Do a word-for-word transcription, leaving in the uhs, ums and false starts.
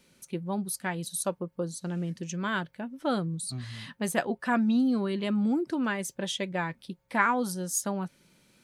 que vão buscar isso só por posicionamento de marca? Vamos. Uhum. Mas é, o caminho, ele é muito mais para chegar que causas são